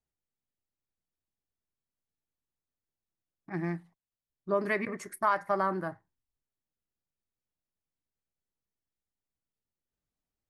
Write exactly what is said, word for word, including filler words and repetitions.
Hı hı. Londra bir buçuk saat falan da.